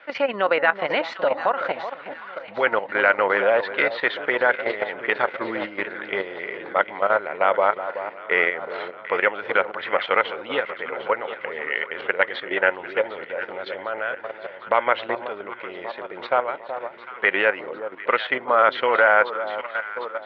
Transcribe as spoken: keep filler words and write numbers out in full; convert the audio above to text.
Si hay novedad en esto, Jorge. Bueno, la novedad es que se espera que empiece a fluir eh, el magma, la lava, eh, podríamos decir las próximas horas o días, pero bueno, eh, es verdad que se viene anunciando desde hace una semana, va más lento de lo que se pensaba, pero ya digo, próximas horas...